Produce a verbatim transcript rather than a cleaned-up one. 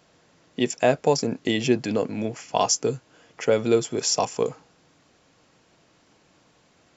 if airports in Asia do not move faster travellers will suffer